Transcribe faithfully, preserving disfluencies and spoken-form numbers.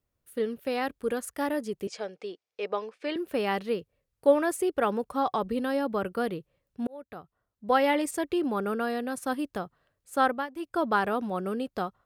Filmfare ପୁରସ୍କାର ଜିତିଛନ୍ତି ଏବଂ ଫିଲ୍ମଫେୟାରରେ କୌଣସି ପ୍ରମୁଖ ଅଭିନୟ ବର୍ଗରେ ମୋଟ ବୟାଳିଶଟି ମନୋନୟନ ସହିତ ସର୍ବାଧିକ ବାର ମନୋନୀତ